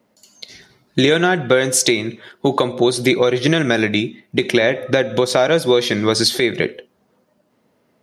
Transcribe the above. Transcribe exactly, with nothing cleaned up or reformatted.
Leonard Bernstein, who composed the original melody, declared that Bossara's version was his favorite.